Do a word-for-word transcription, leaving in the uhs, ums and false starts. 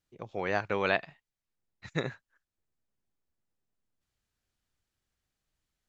โอ้โหอยากดูแหละ